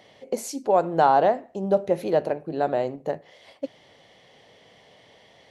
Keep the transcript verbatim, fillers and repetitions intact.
E si può andare in doppia fila tranquillamente.